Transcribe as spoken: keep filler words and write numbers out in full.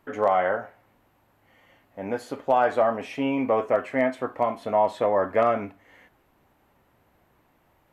dryer, and this supplies our machine, both our transfer pumps and also our gun